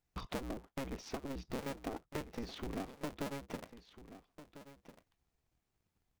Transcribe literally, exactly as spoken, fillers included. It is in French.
et les services de l'État étaient sous leur autorité.